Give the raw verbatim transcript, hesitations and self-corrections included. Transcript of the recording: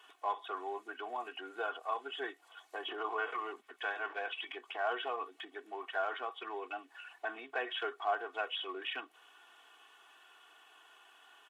off the road. We don't want to do that. Obviously, as you're aware, we're trying our best to get cars out, to get more cars off the road, and, and e-bikes are part of that solution.